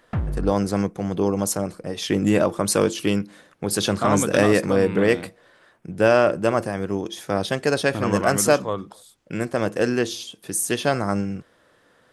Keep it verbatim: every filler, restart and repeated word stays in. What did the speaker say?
اللي هو نظام البومودورو، مثلا عشرين دقيقة أو خمسة وعشرين، والسيشن اه خمس ما ده انا دقايق اصلا بريك. ده ده ما تعملوش. فعشان كده شايف انا إن ما بعملوش الأنسب خالص. إن أنت ما تقلش في السيشن عن